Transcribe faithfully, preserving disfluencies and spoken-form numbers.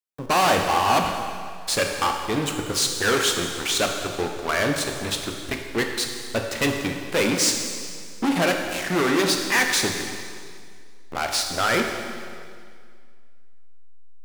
"Bye, Bob," said Hopkins, with a scarcely perceptible glance at Mister Pickwick's attentive face. "We had a curious accident last night."